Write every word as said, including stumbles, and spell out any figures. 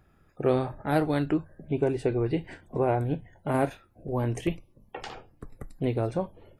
raw are one two निकालिसकेपछि अब हामी are one three निकाल्छौं